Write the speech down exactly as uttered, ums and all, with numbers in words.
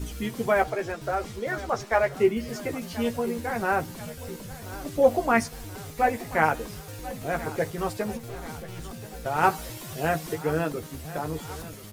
o espírito vai apresentar as mesmas características que ele tinha quando encarnado, um pouco mais clarificadas, né? Porque aqui nós temos, tá? Né? Pegando aqui, está nos,